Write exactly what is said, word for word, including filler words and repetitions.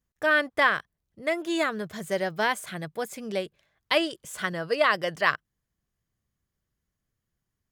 ꯀꯥꯟꯇ, ꯅꯪꯒꯤ ꯌꯥꯝꯅ ꯐꯖꯔꯕ ꯁꯥꯟꯅꯄꯣꯠꯁꯤꯡ ꯂꯩ꯫ ꯑꯩ ꯁꯥꯟꯅꯕ ꯌꯥꯒꯗ꯭ꯔꯥ?